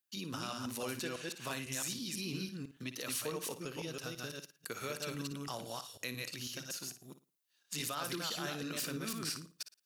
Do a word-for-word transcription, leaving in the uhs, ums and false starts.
Team haben wollte, weil sie ihn mit Erfolg operiert hatte, gehörte nun auch endlich dazu. Sie war durch einen Vermögens